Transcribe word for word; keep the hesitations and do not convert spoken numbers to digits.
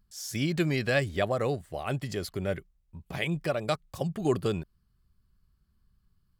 Seat మీద ఎవరో వాంతి చేసుకున్నారు, భయంకరంగా కంపు కొడుతోంది.